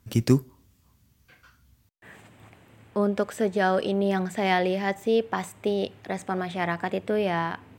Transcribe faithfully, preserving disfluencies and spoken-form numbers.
gitu? Untuk sejauh ini yang saya lihat sih pasti respon masyarakat itu ya